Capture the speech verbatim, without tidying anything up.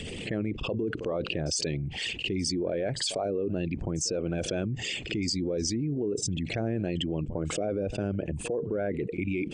County Public Broadcasting, K Z Y X, Philo ninety point seven F M, K Z Y Z, Willits and Ukiah ninety-one point five F M, and Fort Bragg at eighty-eight